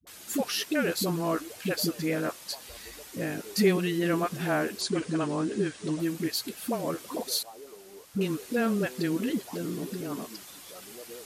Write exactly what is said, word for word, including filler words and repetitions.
forskare som har presenterat eh, teorier om att det här skulle kunna vara en utomjordisk farkost. Inte en meteorit eller någonting annat.